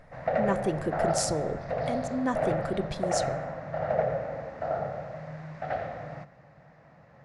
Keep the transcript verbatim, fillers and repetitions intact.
Nothing could console, and nothing could appease her.